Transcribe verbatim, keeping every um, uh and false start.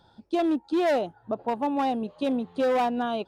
Mike mike ba poivron moya mike mike wana